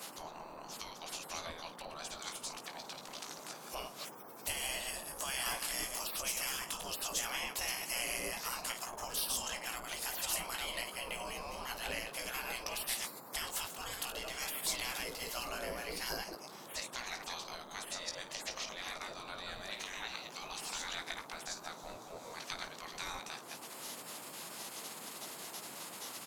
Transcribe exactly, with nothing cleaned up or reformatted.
Questo paga l'autore, questo trattamento. E poi anche costruire l'autobus ovviamente e anche propulsori per applicazioni marine, quindi una delle più grandi industrie che ha un fatturato di diversi miliardi di dollari americani. Stai parlando di questi ventiquattro miliardi di dollari americani, il dollaro australiano che rappresenta comunque un mercato importante.